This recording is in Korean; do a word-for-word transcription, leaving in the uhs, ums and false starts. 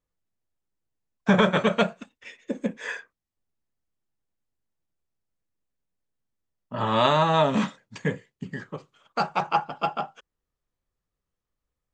아, 네, 이거.